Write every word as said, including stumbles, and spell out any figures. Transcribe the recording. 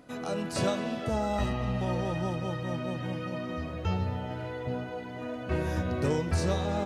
ang tanda mo. Don't